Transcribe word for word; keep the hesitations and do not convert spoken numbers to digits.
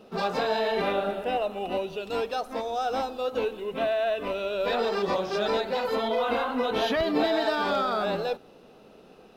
Demoiselle, faire l'amour au jeune garçon à la mode nouvelle. Faire l'amour au jeune garçon à la mode nouvelle.